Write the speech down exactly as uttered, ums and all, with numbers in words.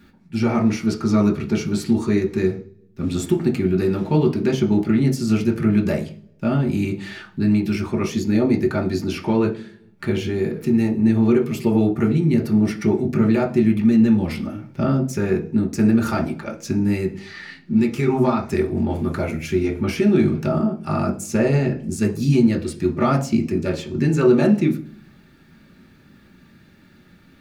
Дуже гарно, що ви сказали про те, що ви слухаєте там заступників, людей навколо, так далі, бо управління – це завжди про людей. Та? І один мій дуже хороший знайомий, декан бізнес-школи, каже, ти не, не говори про слово управління, тому що управляти людьми не можна. Та? Це, ну, це не механіка, це не, не керувати, умовно кажучи, як машиною, та? А це задіяння до співпраці і так далі. Один з елементів